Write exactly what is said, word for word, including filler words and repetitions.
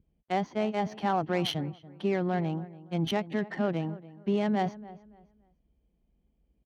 S A S calibration, gear learning, injector coding, B M S.